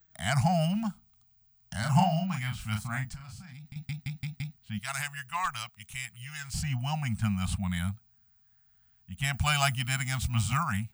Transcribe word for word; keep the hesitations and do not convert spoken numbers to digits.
at home, at home against fifth-ranked Tennessee. So you got to have your guard up. You can't U N C Wilmington this one in. You can't play like you did against Missouri.